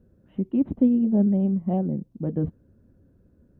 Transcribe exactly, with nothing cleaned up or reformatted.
She keeps taking the name Helen, but does